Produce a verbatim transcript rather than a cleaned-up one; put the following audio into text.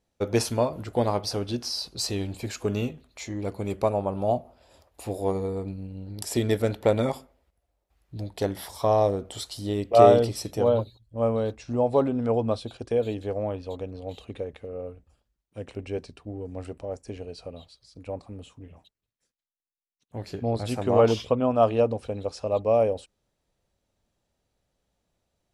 Euh, Besma, du coup en Arabie Saoudite, c'est une fille que je connais, tu la connais pas normalement. Pour, euh, c'est une event planner, donc elle fera euh, tout ce qui est Bah, cake, ouais, et cetera. ouais, ouais. Tu lui envoies le numéro de ma secrétaire et ils verront et ils organiseront le truc avec, euh, avec le jet et tout. Moi, je vais pas rester gérer ça là. Ça, c'est déjà en train de me saouler là. Ok, Bon, on se ouais, dit ça que ouais, le marche. premier on a Riyad, on fait l'anniversaire là-bas et ensuite.